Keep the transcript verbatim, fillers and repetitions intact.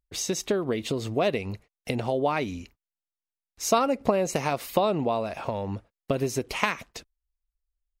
her sister Rachel's wedding in Hawaii. Sonic plans to have fun while at home, but is attacked